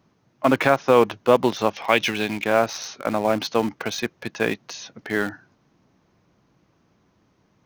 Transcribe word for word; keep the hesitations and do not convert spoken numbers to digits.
On the cathode, bubbles of hydrogen gas and a limestone precipitate appear.